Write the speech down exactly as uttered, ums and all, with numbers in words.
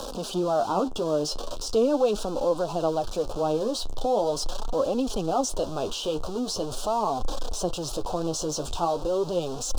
If you are outdoors, stay away from overhead electric wires, poles, or anything else that might shake loose and fall, such as the cornices of tall buildings.